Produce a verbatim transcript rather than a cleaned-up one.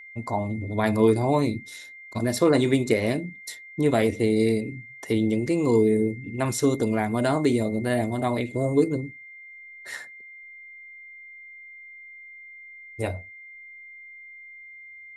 còn một vài người thôi, còn đa số là nhân viên trẻ. Như vậy thì thì những cái người năm xưa từng làm ở đó bây giờ người ta làm ở đâu em cũng không biết nữa. Dạ.